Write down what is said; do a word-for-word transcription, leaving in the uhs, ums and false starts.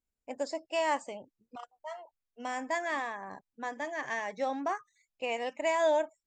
Entonces, ¿qué hacen? Mandan, mandan a, mandan a, a Yomba, que era el creador,